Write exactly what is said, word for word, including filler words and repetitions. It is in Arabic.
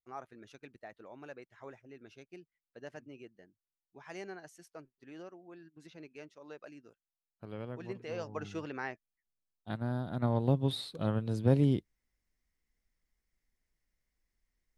اعرف المشاكل بتاعت العملاء، بقيت احاول احل المشاكل، فده فادني جدا. وحاليا انا اسيستنت ليدر، والبوزيشن الجاي ان شاء الله يبقى ليدر. خلي بالك قول لي انت ايه اخبار برضو. الشغل معاك؟ انا انا والله بص، انا بالنسبه لي